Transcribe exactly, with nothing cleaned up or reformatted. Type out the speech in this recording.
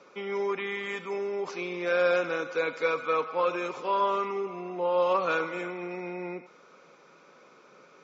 يريدوا خيانتك فقد خانوا الله من